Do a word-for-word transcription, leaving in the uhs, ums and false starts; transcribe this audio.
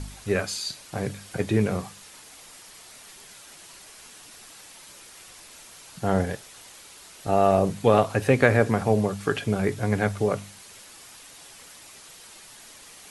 Yes, I I do know. All right. Uh, well, I think I have my homework for tonight. I'm gonna have to watch